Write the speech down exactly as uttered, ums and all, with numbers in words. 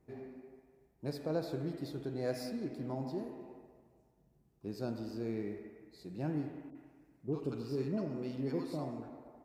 N'est-ce pas là celui qui se tenait assis et qui mendiait? Les uns disaient, c'est bien lui. D'autres disaient, non, mais il lui ressemble.